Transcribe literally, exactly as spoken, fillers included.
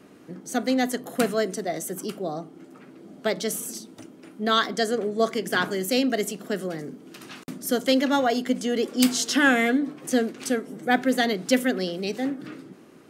something that's equivalent to this, that's equal, but just not, it doesn't look exactly the same, but it's equivalent. So think about what you could do to each term to, to represent it differently. Nathan?